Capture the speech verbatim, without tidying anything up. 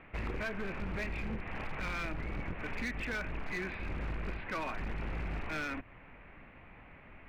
Fabulous invention. Um, the future is the sky. Um,